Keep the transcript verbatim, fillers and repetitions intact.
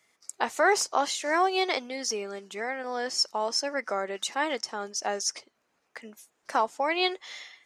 At first, Australian and New Zealand journalists also regarded Chinatowns as Californian